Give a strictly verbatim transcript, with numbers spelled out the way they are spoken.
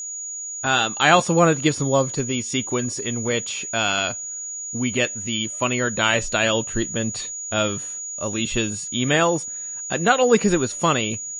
Um, I also wanted to give some love to the sequence in which uh, we get the Funny or Die style treatment of Alicia's emails. Uh, not only because it was funny,